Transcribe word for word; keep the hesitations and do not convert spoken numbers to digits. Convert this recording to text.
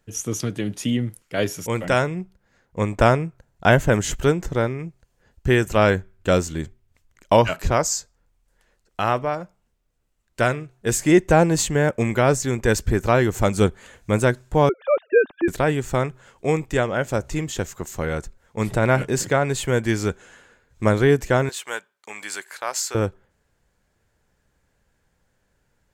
Ist das mit dem Team geisteskrank. Und dann, und dann einfach im Sprintrennen P drei Gasly. Auch ja. krass. Aber dann, es geht da nicht mehr um Gasly und der ist P drei gefahren, sondern man sagt, boah, der ist P drei gefahren und die haben einfach Teamchef gefeuert. Und danach ist gar nicht mehr diese, man redet gar nicht mehr um diese krasse